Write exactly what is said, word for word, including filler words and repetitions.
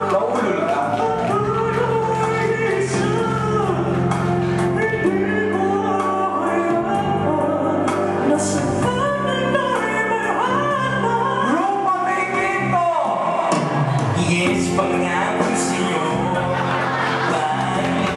너무 놀랐다. Yes, pangako sa'yo.